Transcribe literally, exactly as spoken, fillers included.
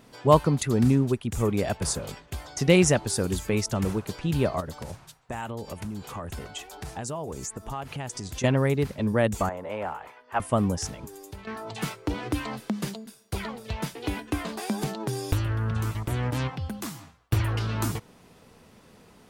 Welcome to a new Wikipedia episode. Today's episode is based on the Wikipedia article, Battle of New Carthage. As always, the podcast is generated and read by an A I. Have fun listening.